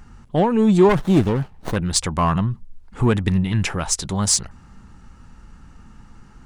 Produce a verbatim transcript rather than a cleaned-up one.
"Or New York either," said Mister Barnum, who had been an interested listener.